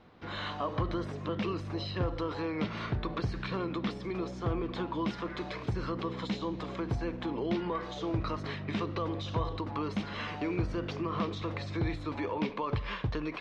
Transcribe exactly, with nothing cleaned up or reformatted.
Aber das Battle ist nicht Herr der Ringe. Du bist so klein, du bist minus ein Meter groß. Fuck, du trinkst sicher der Verstand, du fällst direkt in Ohnmacht. Schon krass, wie verdammt schwach du bist. Junge, selbst ein Handschlag ist für dich so wie Ong Bak. Deine